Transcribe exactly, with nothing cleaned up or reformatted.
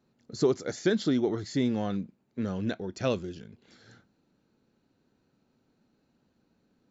So it's essentially what we're seeing on, you know, network television.